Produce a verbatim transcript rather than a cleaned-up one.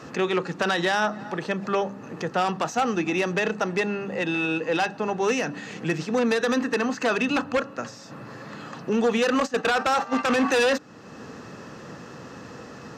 Creo que los que están allá, por ejemplo, que estaban pasando y querían ver también el, el acto, no podían. Y les dijimos inmediatamente, tenemos que abrir las puertas. Un gobierno se trata justamente de eso.